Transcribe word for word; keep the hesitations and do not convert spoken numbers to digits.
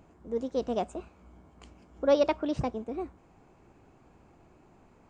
দুদিকে কেটে গেছে। পুরো এটা খুলিস না কিন্তু, হ্যাঁ